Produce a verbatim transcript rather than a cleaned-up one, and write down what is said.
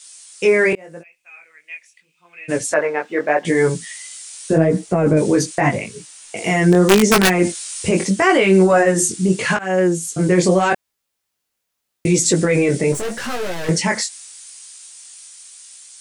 area that I thought, or next component of setting up your bedroom that I thought about was bedding. And the reason I picked bedding was because there's a lot of ways to bring in things like color and texture